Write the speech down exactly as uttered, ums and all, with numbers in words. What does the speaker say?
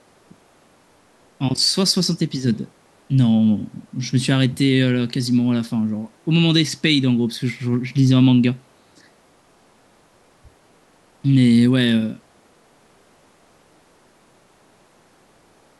En soit soixante épisodes. Non, je me suis arrêté euh, quasiment à la fin, genre au moment des Spades en gros, parce que je, je- je lisais un manga. Mais ouais, euh,